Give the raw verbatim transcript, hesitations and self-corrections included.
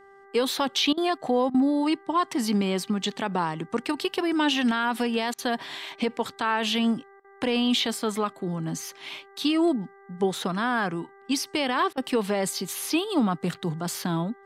eu só tinha como hipótese mesmo de trabalho, porque o que, que eu imaginava, e essa reportagem preenche essas lacunas, que o Bolsonaro esperava que houvesse sim uma perturbação,